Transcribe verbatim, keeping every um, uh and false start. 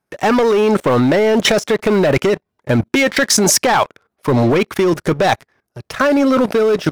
Emmeline from Manchester, Connecticut, and Beatrix and Scout from Wakefield, Quebec, a tiny little village